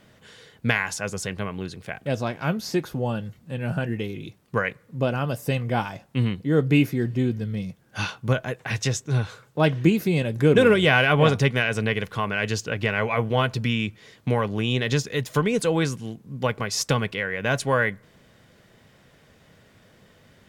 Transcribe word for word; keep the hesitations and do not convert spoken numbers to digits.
mass at the same time I'm losing fat. Yeah, it's like I'm six one and one hundred eighty. Right. But I'm a thin guy. Mm-hmm. You're a beefier dude than me. But I, I just... Ugh. Like beefy in a good no, way. No, no, yeah. I wasn't yeah. taking that as a negative comment. I just, again, I, I want to be more lean. I just, it, for me, it's always like my stomach area. That's where I...